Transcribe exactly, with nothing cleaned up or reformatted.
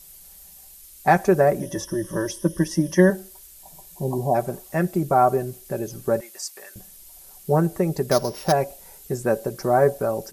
After that, you just reverse the procedure and you have an empty bobbin that is ready to spin. One thing to double check is that the drive belt